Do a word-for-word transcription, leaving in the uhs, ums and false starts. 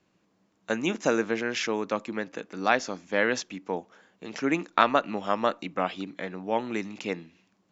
a new television show documented the lives of various people including Ahmad Mohamed Ibrahim and Wong Lin Ken